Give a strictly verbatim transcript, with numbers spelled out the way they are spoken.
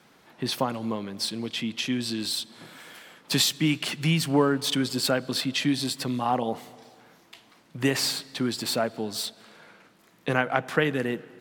his final moments in which he chooses to speak these words to his disciples. He chooses to model this to his disciples. And I, I pray that it